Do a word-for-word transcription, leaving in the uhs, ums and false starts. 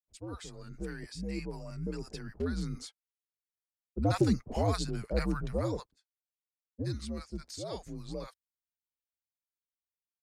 Marshall in various naval and military prisons. Nothing positive ever developed. Innsmouth itself was left